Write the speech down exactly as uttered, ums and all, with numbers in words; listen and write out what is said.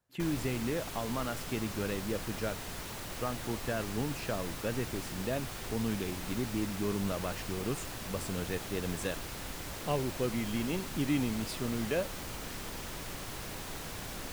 iki yüz elli Alman askeri görev yapacak. Frankfurter Rundschau gazetesinden konuyla ilgili bir yorumla başlıyoruz basın özetlerimize. Avrupa Birliği'nin İrini misyonuyla